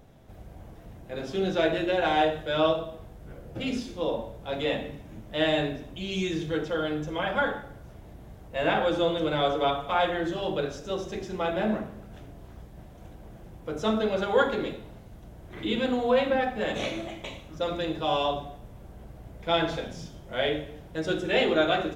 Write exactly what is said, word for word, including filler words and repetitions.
And as soon as I did that, I felt peaceful again, and ease returned to my heart. And that was only when I was about five years old, but it still sticks in my memory. But something was at work in me, even way back then, something called conscience, right? And so today what I'd like to